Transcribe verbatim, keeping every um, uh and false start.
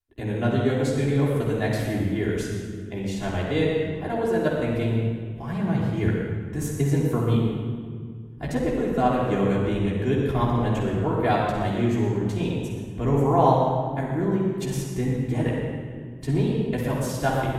in another yoga studio for the next few years. And each time I did, I'd always end up thinking, why am I here? This isn't for me. I typically thought of yoga being a good complementary workout to my usual routines, but overall, I really just didn't get it. To me, it felt stuffy,